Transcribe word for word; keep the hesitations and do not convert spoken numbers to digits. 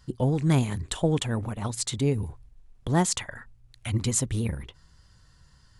The old man told her what else to do, blessed her, and disappeared.